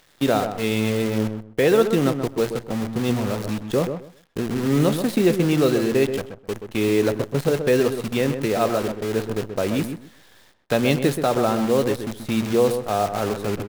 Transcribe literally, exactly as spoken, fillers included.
Mira, eh, Pedro tiene una propuesta, como tú mismo lo has dicho. No sé si definirlo de derecha, porque la propuesta de Pedro, si bien te habla del progreso del país, también te está hablando de subsidios a, a los agricultores.